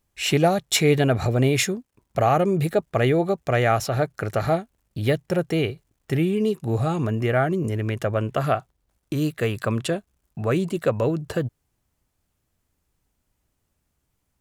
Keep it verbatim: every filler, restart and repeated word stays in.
शिलाच्छेदनभवनेषु प्रारम्भिकप्रयोगप्रयासः कृतः यत्र ते त्रीणि गुहामन्दिराणि निर्मितवन्तः एकैकं च वैदिकबौद्ध